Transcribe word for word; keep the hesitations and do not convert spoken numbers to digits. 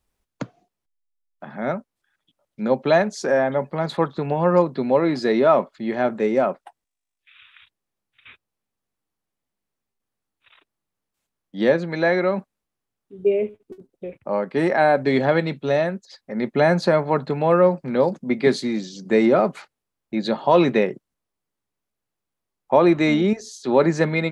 Uh-huh. No plans? Uh, no plans for tomorrow? Tomorrow is day off. You have day off. Yes, Milagro? Yes. Okay. Uh, do you have any plans? Any plans uh, for tomorrow? No, because it's day off. It's a holiday. Holiday is, what is the meaning